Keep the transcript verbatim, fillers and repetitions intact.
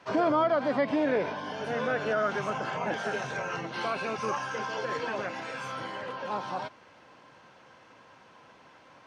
Kyllä mä odotin se Kiri. Niin mäkin odotin, mutta taas joutuu tehtämään.